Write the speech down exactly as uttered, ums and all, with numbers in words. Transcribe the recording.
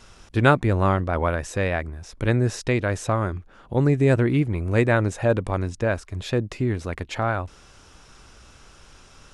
Do not be alarmed by what I say, Agnes, but in this state I saw him, only the other evening, lay down his head upon his desk and shed tears like a child.